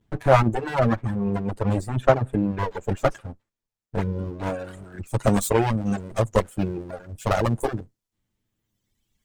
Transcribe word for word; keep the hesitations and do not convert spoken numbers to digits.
الفاكهة عندنا احنا متميزين فعلا في ال- في الفاكهة. ال- الفاكهة المصرية من الأفضل في ال- في العالم كله.